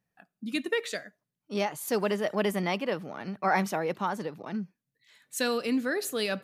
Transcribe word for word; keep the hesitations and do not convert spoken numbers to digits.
You get the picture. Yes. Yeah, so what is it? What is a negative one? Or I'm sorry, a positive one? So inversely, a